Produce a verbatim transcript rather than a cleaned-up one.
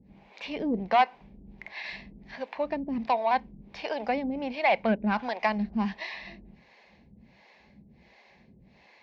ที่อื่นก็ คือพูดกันตามตรงว่า ที่อื่นก็ยังไม่มีที่ไหนเปิดรับเหมือนกันน่ะค่ะ